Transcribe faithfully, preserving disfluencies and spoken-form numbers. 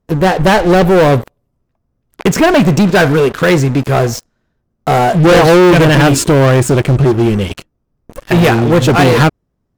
that that level of, it's going to make the deep dive really crazy because uh, we're all going to have stories that are completely unique. Yeah, which I have